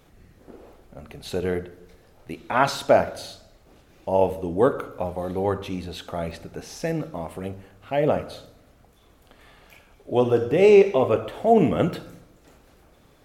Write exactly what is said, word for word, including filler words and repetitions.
and considered the aspects of the work of our Lord Jesus Christ that the sin offering highlights. Well, the Day of Atonement